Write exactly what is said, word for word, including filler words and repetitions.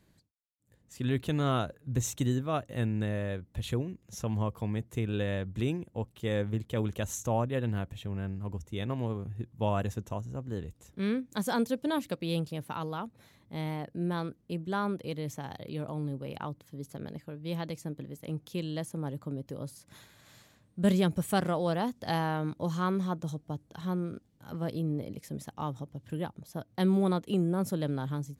Skulle du kunna beskriva en eh, person som har kommit till eh, Bling och eh, vilka olika stadier den här personen har gått igenom och hur, vad resultatet har blivit? Mm. Alltså entreprenörskap är egentligen för alla. Eh, men ibland är det så här your only way out för vissa människor. Vi hade exempelvis en kille som hade kommit till oss början på förra året um, och han hade hoppat, han var inne liksom i så avhopparprogram. Så en månad innan så lämnar han sitt